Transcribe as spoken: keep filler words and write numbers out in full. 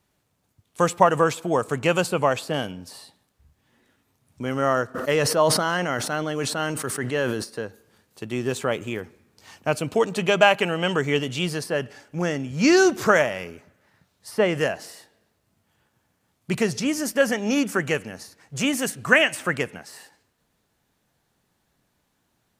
First part of verse four, forgive us of our sins. Remember our A S L sign, our sign language sign for forgive is to, to do this right here. Now it's important to go back and remember here that Jesus said, when you pray, say this. Because Jesus doesn't need forgiveness. Jesus grants forgiveness.